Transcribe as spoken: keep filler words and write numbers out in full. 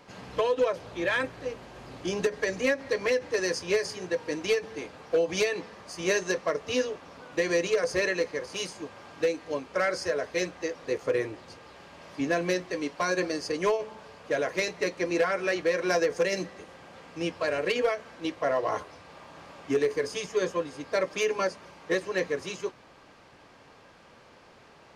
Todo aspirante, independientemente de si es independiente o bien si es de partido, debería hacer el ejercicio de encontrarse a la gente de frente. Finalmente mi padre me enseñó que a la gente hay que mirarla y verla de frente, ni para arriba ni para abajo. Y el ejercicio de solicitar firmas es un ejercicio